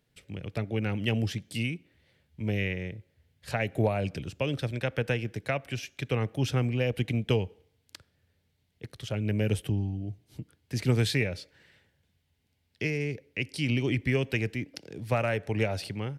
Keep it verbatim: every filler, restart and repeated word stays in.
ας πούμε, όταν ακούει μια μουσική με high quality, τέλος πάντων, ξαφνικά πετάγεται κάποιος και τον ακούσα να μιλάει από το κινητό. Εκτός αν είναι μέρος του, της σκηνοθεσίας. Ε, εκεί λίγο η ποιότητα, γιατί βαράει πολύ άσχημα.